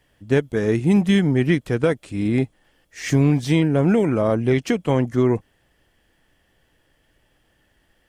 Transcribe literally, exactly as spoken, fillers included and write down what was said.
Debe Hindu Mirik Tedaki, Shunzin Lamlula, Lechoton Jur.